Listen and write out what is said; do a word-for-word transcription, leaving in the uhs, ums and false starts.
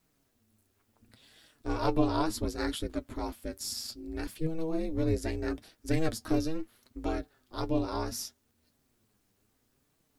Uh, Abu al-As was actually the Prophet's nephew in a way, really Zainab, Zainab's cousin, but Abu al-As